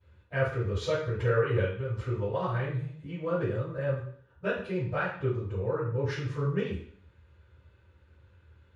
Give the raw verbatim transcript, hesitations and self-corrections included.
After the secretary had been through the line, he went in and then came back to the door and motioned for me.